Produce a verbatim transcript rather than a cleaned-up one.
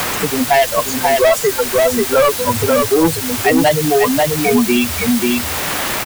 We had we had aggressive aggressive love of love and many more many more in the in the